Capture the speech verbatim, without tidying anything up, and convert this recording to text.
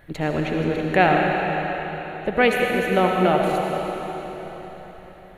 until when she was a little girl, the bracelet was long lost.